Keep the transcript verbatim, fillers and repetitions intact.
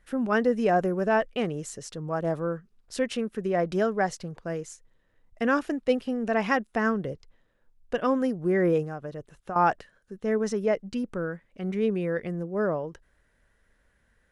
from one to the other without any system whatever, searching for the ideal resting place, and often thinking that I had found it, but only wearying of it at the thought that there was a yet deeper and dreamier in the world.